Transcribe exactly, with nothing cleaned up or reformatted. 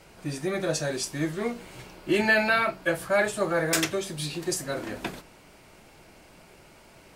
της Δήμητρας Αριστίδου είναι ένα ευχάριστο γαργαλιτό στην ψυχή και στην καρδιά.